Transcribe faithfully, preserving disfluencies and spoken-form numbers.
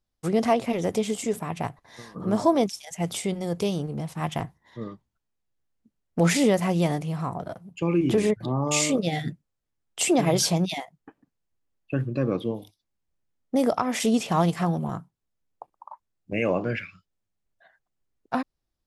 因为他一开始在电视剧发展，我们嗯后面几年才去那个电影里面发展。嗯，我是觉得他演的挺好的，赵丽颖就是去她年，去年还是嗯前年算什么代表作？那个二十一条，你看过吗？没有啊，那啥？